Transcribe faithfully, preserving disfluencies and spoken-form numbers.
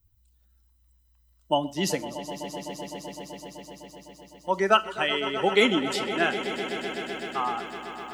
黃子成，我記得係好幾年前咧，啊